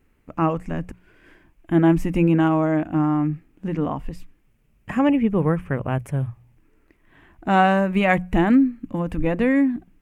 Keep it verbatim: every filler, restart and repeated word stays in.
outlet. And I'm sitting in our um, little office. How many people work for Latso? Uh, we are ten altogether.